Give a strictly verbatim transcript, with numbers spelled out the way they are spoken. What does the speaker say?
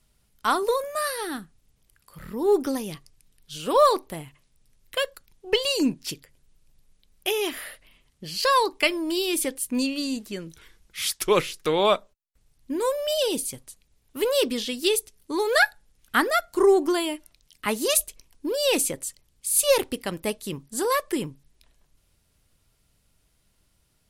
А луна круглая, желтая, как блинчик. Эх, жалко, месяц не виден. Что-что? Ну, месяц. В небе же есть луна, она круглая, а есть месяц с серпиком таким золотым.